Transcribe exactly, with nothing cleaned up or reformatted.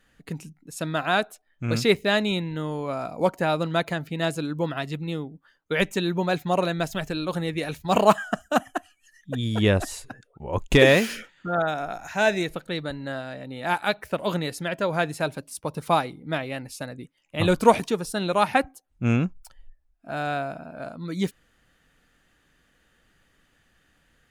كنت السماعات. والشيء الثاني إنه وقتها أظن ما كان في نازل الألبوم عاجبني و... وعدت الألبوم ألف مرة لما سمعت الأغنية ذي ألف مرة. يس أوكي. هذه تقريبا يعني أكثر أغنية سمعتها، وهذه سالفة سبوتيفاي معي يعني السنة دي. يعني لو تروح تشوف السنة اللي راحت آه يف...